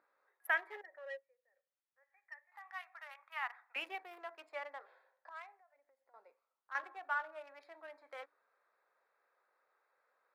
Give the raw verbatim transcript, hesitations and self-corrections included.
సంచలన కామెంట్స్ చేశారు. అంటే ఖచ్చితంగా ఇప్పుడు ఎన్టీఆర్ బీజేపీలోకి చేరడం ఖాయంగా వినిపిస్తోంది. అందుకే బాలయ్య ఈ విషయం గురించి